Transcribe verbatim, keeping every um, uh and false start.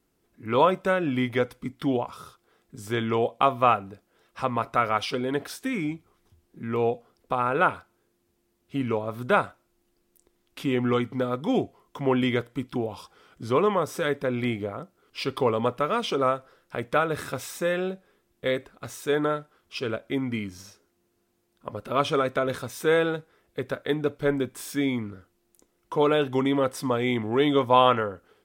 לא הייתה ליגת פיתוח. זה לא עבד. המטרה של אן אקס טי לא פעלה. היא לא עבדה. כי הם לא התנהגו כמו ליגת פיתוח. זו למעשה הייתה ליגה שכל המטרה שלה הייתה לחסל את הסצנה של האינדיז. המטרה שלה הייתה לחסל את האינדפנדנט סין. כל הארגונים העצמאיים, Ring of Honor,